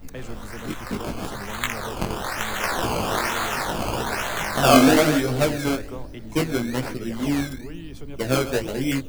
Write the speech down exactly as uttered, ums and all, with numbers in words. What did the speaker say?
هذا يهمل كل المصريين بهذا العيد